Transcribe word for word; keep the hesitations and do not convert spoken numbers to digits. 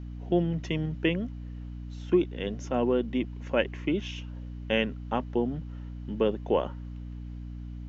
Hum Chim Peng, Sweet and Sour Deep Fried Fish, and Apom Berkuah.